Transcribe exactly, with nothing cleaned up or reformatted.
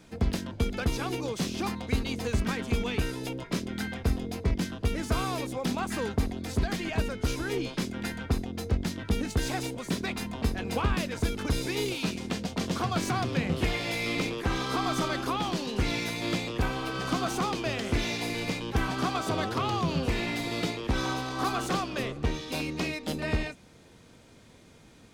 The jungle shook beneath his mighty weight. His arms were muscled, sturdy as a tree. His chest was thick and wide as it could be. Come on, me. Come on, me, Kong. Come on, me. Come on, me, Kong. Come on, me. He did dance.